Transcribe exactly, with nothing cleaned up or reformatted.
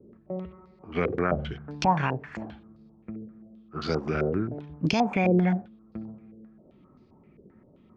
غرافة. كعب. غزال. جزل.